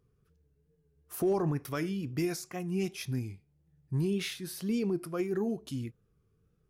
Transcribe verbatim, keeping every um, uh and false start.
Формы Твои бесконечны, неисчислимы Твои руки.